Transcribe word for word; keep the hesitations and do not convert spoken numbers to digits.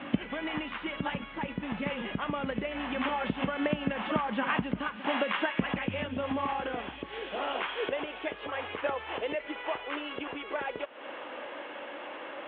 Running this shit like Tyson Gay. I'm a Ladanian Marshall, remain a charger. I just hop from the track like I am the martyr. Uh, let me catch myself, and if you fuck me, you be by your